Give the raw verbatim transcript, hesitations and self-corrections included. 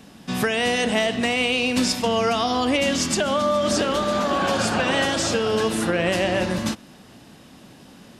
Fred had names for all his toes, oh, special Fred.